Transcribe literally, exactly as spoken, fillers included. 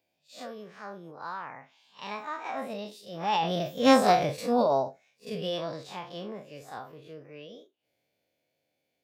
show you how you are. And I thought that was an interesting way. I mean, it feels like a tool to be able to check in with yourself. Would you agree?